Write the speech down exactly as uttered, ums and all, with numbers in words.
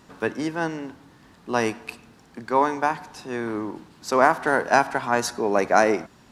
But even like going back to, so after, after high school, like I,